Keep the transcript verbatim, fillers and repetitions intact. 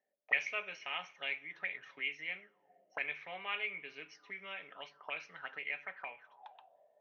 Gessler besaß drei Güter in Schlesien, seine vormaligen Besitztümer in Ostpreußen hatte er verkauft.